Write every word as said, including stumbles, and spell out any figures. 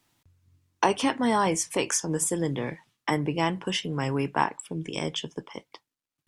I kept my eyes fixed on the cylinder, and began pushing my way back from the edge of the pit.